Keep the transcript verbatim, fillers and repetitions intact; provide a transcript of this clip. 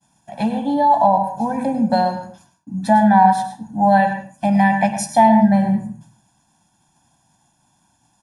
The area of Oldenburg, Janosch, were in a textile mill.